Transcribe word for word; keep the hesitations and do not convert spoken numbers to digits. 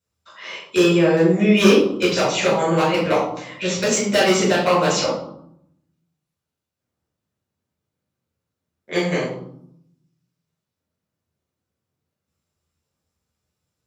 Et heu, muet et bien sûr en noir et blanc. Je sais pas si tu avais cette information? Mmh mh.